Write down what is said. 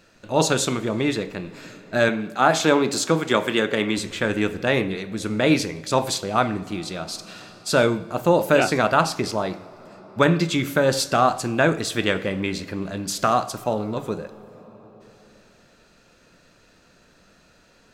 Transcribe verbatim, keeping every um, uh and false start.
Also some of your music, and um, I actually only discovered your video game music show the other day, and it was amazing, because obviously I'm an enthusiast. So I thought first yeah. thing I'd ask is, like, when did you first start to notice video game music and, and start to fall in love with it?